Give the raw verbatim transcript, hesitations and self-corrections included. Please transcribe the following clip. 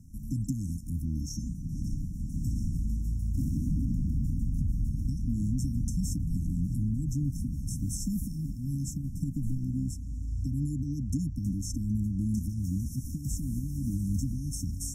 The data evolution. That means anticipating emerging threats with surefire operational capabilities that enable a deep understanding of the environment across a wide range of assets.